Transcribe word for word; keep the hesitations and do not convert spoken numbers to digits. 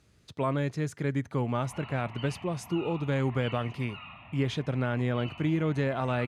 V planéte s kreditkou Mastercard bez plastu od vé ú bé banky. Je šetrná nielen k prírode, ale aj